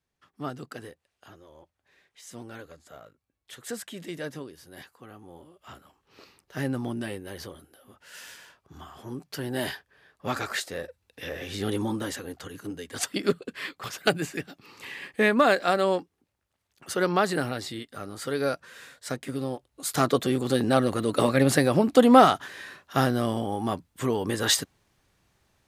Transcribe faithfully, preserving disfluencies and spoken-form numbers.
まあどっかであの質問がある方直接聞いていただいた方がいいですね。これはもうあの大変な問題になりそうなんで、まあ本当にね若くして、えー、非常に問題作に取り組んでいたということなんですが、えー、まああのそれはマジな話、あのそれが作曲のスタートということになるのかどうか分かりませんが、本当にまああのまあプロを目指して